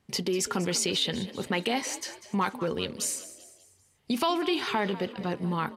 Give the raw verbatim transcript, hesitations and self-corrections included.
today's conversation with my guest, Mark Williams. You've already heard a bit about Mark